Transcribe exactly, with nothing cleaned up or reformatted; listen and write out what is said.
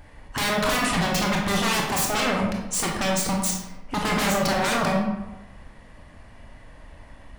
I am confident he would be here at this moment, said Constance, if he wasn't in London.